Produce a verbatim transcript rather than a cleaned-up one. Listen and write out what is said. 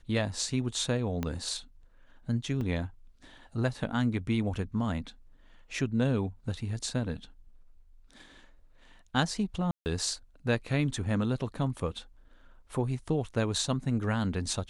Yes, he would say all this, and Julia, let her anger be what it might, should know that he had said it. As he planned this, there came to him a little comfort, for he thought there was something grand in such